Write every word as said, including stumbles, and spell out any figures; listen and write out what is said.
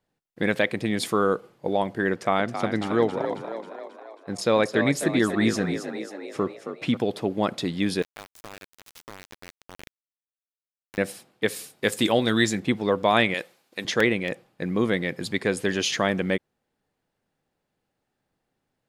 I mean, if that continues for a long period of time, time something's time, real time, wrong. Real, real, real. And so, like, so there, like, needs there needs to be a reason, reason, reason for, for people to want to use it. If if if the only reason people are buying it and trading it and moving it is because they're just trying to make